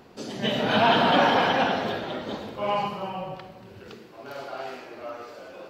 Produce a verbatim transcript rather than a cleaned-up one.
Come from